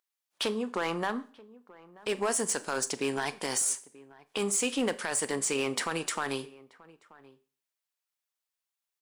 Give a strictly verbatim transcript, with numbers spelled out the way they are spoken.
Can you blame them? It wasn't supposed to be like this. In seeking the presidency in twenty twenty,